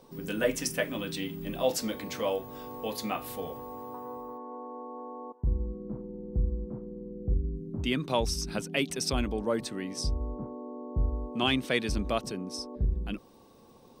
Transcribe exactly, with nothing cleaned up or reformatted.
with the latest technology in Ultimate Control Automap four. The Impulse has eight assignable rotaries, nine faders and buttons, and